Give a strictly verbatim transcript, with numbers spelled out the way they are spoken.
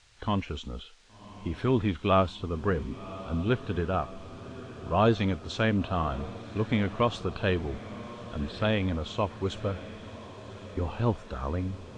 consciousness. He filled his glass to the brim and lifted it up, rising at the same time, looking across the table and saying in a soft whisper, "Your health, darling."